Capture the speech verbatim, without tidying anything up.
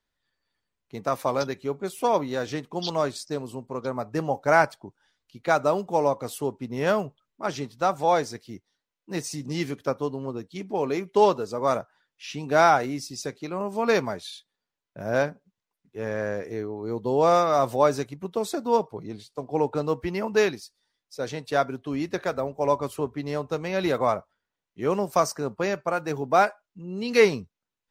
Quem está falando aqui é o pessoal. E a gente, como nós temos um programa democrático, que cada um coloca a sua opinião, a gente dá voz aqui. Nesse nível que está todo mundo aqui, pô, eu leio todas. Agora, xingar isso, isso, aquilo, eu não vou ler, mas é, é, eu, eu dou a, a voz aqui para o torcedor, pô. E eles estão colocando a opinião deles. Se a gente abre o Twitter, cada um coloca a sua opinião também ali. Agora, eu não faço campanha para derrubar ninguém.